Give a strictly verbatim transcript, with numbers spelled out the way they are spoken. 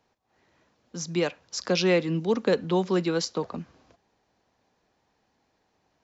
сбер скажи оренбурга до владивостока